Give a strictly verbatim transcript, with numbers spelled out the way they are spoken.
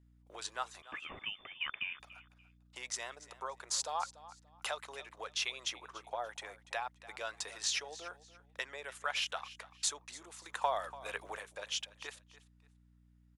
was nothing. He examined the broken stock, calculated what change it would require to adapt the gun to his shoulder, and made a fresh stock, so beautifully carved that it would have fetched fifty.